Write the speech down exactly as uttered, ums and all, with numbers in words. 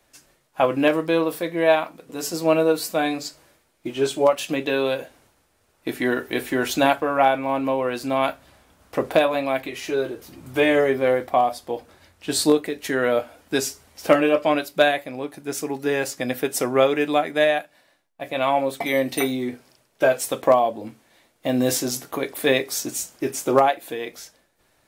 I would never be able to figure out, but this is one of those things. You just watched me do it. If your if your snapper riding lawnmower is not propelling like it should, it's very, very possible. Just look at your uh, this. Turn it up on its back and look at this little disc, and if it's eroded like that, I can almost guarantee you that's the problem. And this is the quick fix. It's it's the right fix.